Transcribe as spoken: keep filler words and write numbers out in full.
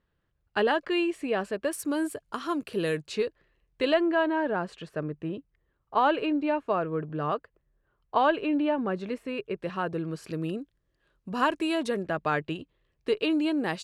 علاقٲیی سیاستَس منٛز اہم کھلٲڑۍ چھِ تلنگانہ راشٹر سمیتی، آل انڈیا فارورڈ بلاک، آل انڈیا مجلس اتحاد المسلمین، بھارتیہ جنتا پارٹی تہٕ انڈین نیشنل